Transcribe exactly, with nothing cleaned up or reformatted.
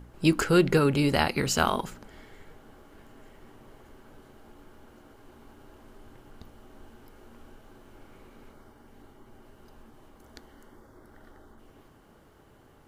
You could go do that yourself.